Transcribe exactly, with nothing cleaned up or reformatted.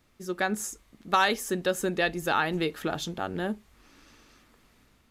die so ganz weich sind, das sind ja diese Einwegflaschen dann, ne?